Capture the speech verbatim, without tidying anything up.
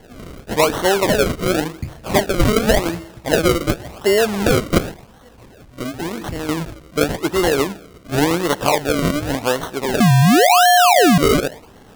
So I sold them at four, cut them in the morning, and I did it four minutes. And into the, if it is, wearing the cowboy and vest, it'll